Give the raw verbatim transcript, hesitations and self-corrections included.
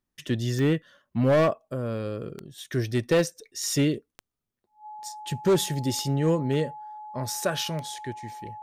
je te disais, moi, euh, ce que je déteste, c'est... Tu peux suivre des signaux, mais en sachant ce que tu fais.